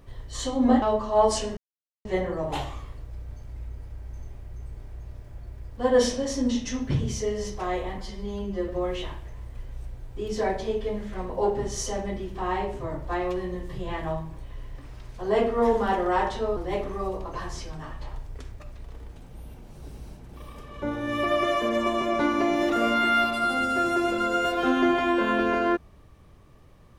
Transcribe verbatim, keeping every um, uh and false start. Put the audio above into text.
So much now calls her venerable. Let us listen to two pieces by Antonin Dvorak. These are taken from Opus seventy-five for violin and piano, Allegro moderato, Allegro appassionato.